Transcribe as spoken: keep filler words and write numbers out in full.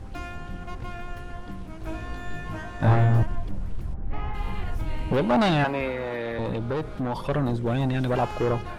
والله انا يعني بقيت مؤخرا اسبوعيا يعني بلعب كوره